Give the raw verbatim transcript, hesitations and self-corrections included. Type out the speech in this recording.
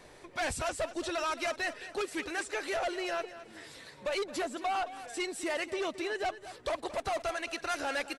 पैसा सब कुछ लगा के आते हैं, कोई फिटनेस का ख्याल नहीं यार। भाई जज्बा सिंसियरिटी होती है ना जब, तो आपको पता होता है मैंने कितना खाना है,